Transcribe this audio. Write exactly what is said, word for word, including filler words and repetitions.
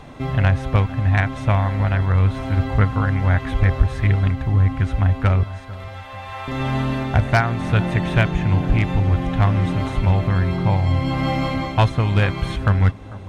and I spoke in half-song when I rose through the quivering wax-paper ceiling to wake as my ghost. I found such exceptional people with tongues of smoldering coal, also lips from which